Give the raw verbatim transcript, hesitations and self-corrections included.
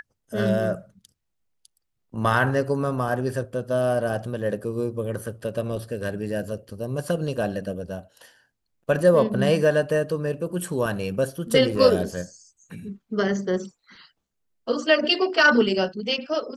हम्म। अ, मारने को मैं मार भी सकता था, रात में लड़के को भी पकड़ सकता था, मैं उसके घर भी जा सकता था, मैं सब निकाल लेता बता। पर जब अपना ही हम्म। गलत है तो मेरे पे कुछ हुआ नहीं, बस तू चली जा बिल्कुल। यहाँ से। बस बस। और उस लड़के को क्या बोलेगा तू? देखो,